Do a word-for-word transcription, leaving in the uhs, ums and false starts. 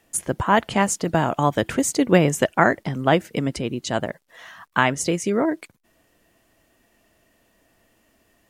It's the podcast about all the twisted ways that art and life imitate each other. I'm Stacey Rourke.